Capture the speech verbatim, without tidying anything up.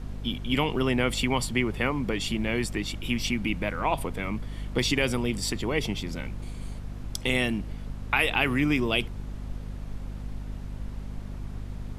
you, you don't really know if she wants to be with him, but she knows that she, he, she would be better off with him, but she doesn't leave the situation she's in. And I, I really like